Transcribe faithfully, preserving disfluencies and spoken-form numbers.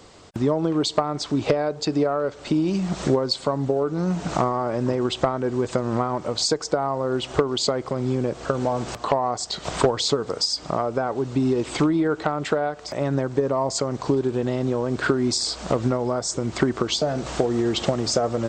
The only response we had to the R F P was from Borden, uh, and they responded with an amount of six dollars per recycling unit per month cost for service. Uh, that would be a three-year contract, and their bid also included an annual increase of no less than three percent for years twenty-seven